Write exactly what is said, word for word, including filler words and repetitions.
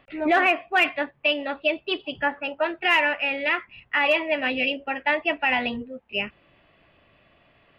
Los esfuerzos tecnocientíficos se encontraron en las áreas de mayor importancia para la industria.